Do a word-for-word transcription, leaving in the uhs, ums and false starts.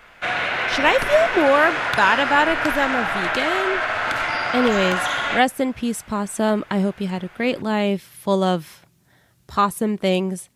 Should I feel more bad about it because I'm a vegan? Anyways, rest in peace, possum. I hope you had a great life full of possum things.